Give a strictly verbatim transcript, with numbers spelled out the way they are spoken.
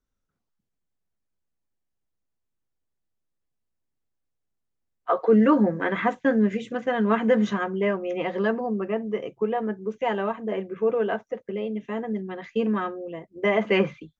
آه، كلهم انا حاسه ان مفيش مثلا واحده مش عاملاهم، يعني اغلبهم بجد. كل ما تبصي على واحده البيفور والافتر تلاقي ان فعلا المناخير معموله، ده اساسي.